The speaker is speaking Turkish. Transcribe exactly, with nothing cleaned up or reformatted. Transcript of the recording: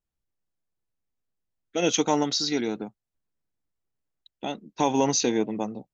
Bana çok anlamsız geliyordu. Ben tavlanı seviyordum ben de.